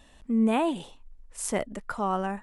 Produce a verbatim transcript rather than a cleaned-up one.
"Nay," said the caller,